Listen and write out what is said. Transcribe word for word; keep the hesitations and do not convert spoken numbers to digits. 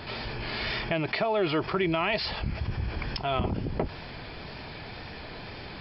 and the colors are pretty nice. Um,